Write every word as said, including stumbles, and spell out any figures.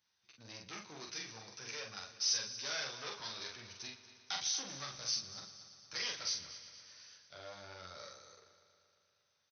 Les deux côtés vont très mal. Cette guerre-là qu'on aurait pu éviter absolument facilement, très facilement, euh,